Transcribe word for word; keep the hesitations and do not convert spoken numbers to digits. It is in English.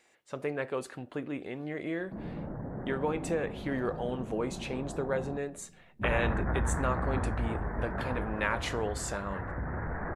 something that goes completely in your ear, you're going to hear your own voice change the resonance, and it's not going to be the kind of natural sound.